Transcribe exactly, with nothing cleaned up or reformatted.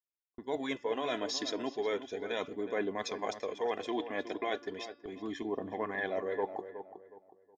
Kui kogu info on olemas, siis saab nupuvajutusega teada, kui palju maksab vastavas hoones ruutmeeter plaatimist või kui suur on hoone eelarve kokku.